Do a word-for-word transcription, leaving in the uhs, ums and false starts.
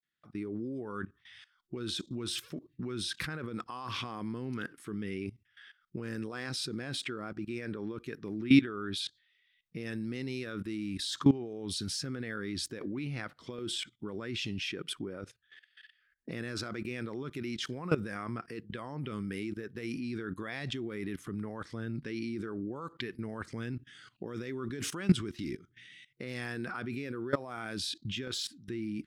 the award was was was kind of an aha moment for me when last semester I began to look at the leaders in many of the schools and seminaries that we have close relationships with. And as I began to look at each one of them, it dawned on me that they either graduated from Northland, they either worked at Northland, or they were good friends with you. And I began to realize just the